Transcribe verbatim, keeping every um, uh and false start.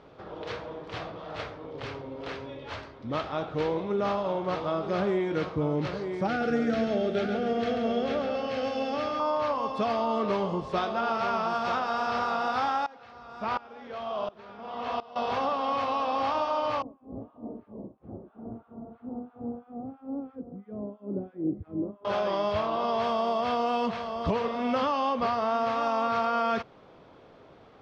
معكم لا مع غيركم فریاد ما تا نه فلک فریاد ما یا لیتنا کنا